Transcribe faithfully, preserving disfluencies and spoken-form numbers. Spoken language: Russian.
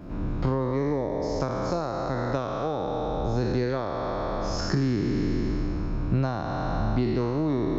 провело с торца, когда он забирал склей на бедовую